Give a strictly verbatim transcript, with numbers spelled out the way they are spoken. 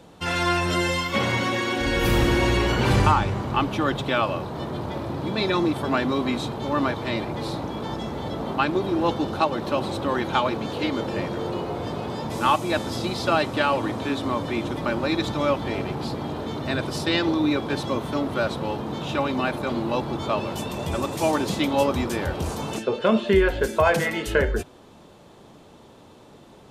Hi, I'm George Gallo. You may know me for my movies or my paintings. My movie Local Color tells the story of how I became a painter. And I'll be at the Seaside Gallery, Pismo Beach, with my latest oil paintings, and at the San Luis Obispo Film Festival, showing my film Local Color. I look forward to seeing all of you there. So come see us at five eighty Cypress.